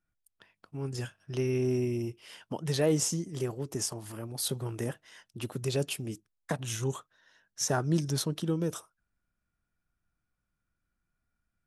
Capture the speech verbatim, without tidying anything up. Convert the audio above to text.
Comment dire? Les... Bon, déjà ici, les routes, elles sont vraiment secondaires. Du coup, déjà, tu mets quatre jours. C'est à mille deux cents kilomètres.